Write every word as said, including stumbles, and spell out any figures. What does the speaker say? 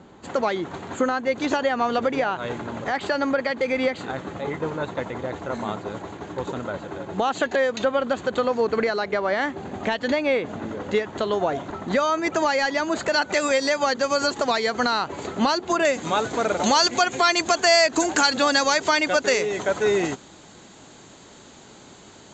तो भाई सुना दे कि सारे मामला बढ़िया। Extra number category category extra पाँच बासठ जबरदस्त। चलो बहुत बढ़िया लग गया भाई हैं, खींच देंगे। चलो भाई यो अमित भाई आ जा मुस्कुराते हुए ले भाई जबरदस्त भाई अपना मालपुर मालपुर मालपुर पानीपत खूंखार जोन है भाई पानीपत।